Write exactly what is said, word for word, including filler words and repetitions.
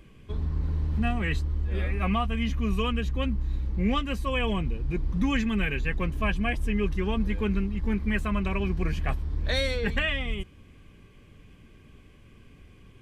Não, este, é. a malta diz que os Hondas, quando, um Honda só é Honda, de duas maneiras, é quando faz mais de cem mil quilómetros é. e, quando, e quando começa a mandar óleo por escape. Ei. Ei.